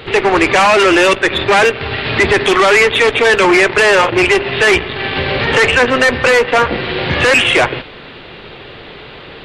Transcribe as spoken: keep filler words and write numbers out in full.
Este comunicado lo leo textual, dice Tuluá dieciocho de noviembre de dos mil dieciséis. Sexta es una empresa, Celsia,